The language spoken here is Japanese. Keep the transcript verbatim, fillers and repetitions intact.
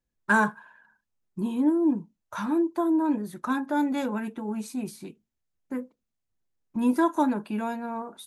あ、煮るん、簡単なんですよ。簡単で割と美味しいし。で、煮魚嫌いな